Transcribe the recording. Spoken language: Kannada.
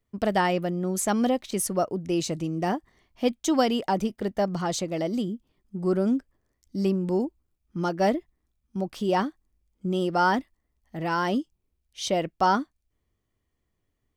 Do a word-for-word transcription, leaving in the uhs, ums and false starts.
ಸಂಪ್ರದಾಯವನ್ನು ಸಂರಕ್ಷಿಸುವ ಉದ್ದೇಶದಿಂದ ಹೆಚ್ಚುವರಿ ಅಧಿಕೃತ ಭಾಷೆಗಳಲ್ಲಿ ಗುರುಂಗ್, ಲಿಂಬು, ಮಗರ್, ಮುಖಿಯಾ, ನೇವಾರ್, ರಾಯ್, ಶೆರ್ಪಾ,